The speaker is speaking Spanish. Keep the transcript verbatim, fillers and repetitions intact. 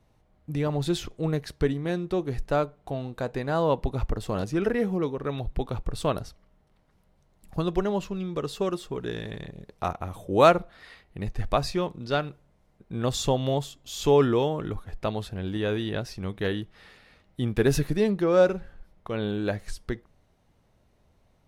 digamos, es un experimento que está concatenado a pocas personas y el riesgo lo corremos pocas personas. Cuando ponemos un inversor sobre a, a jugar en este espacio, ya no somos solo los que estamos en el día a día, sino que hay intereses que tienen que ver con la expectativa